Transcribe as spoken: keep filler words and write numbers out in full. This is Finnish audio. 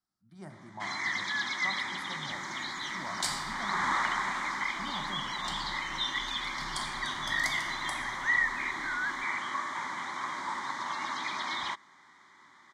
Vientimarkkinointi kaksi piste nolla. Suora. Minä tehdään.